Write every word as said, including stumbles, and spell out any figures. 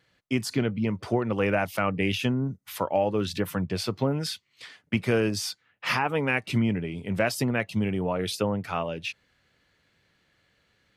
it's going to be important to lay that foundation for all those different disciplines, because having that community, investing in that community while you're still in college,